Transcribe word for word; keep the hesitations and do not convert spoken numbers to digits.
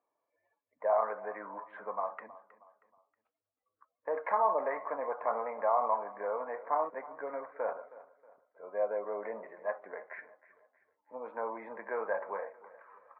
down at the very roots of the mountain. They'd come on the lake when they were tunneling down long ago, and they found they could go no further. So there their road ended in that direction. There was no reason to go that way.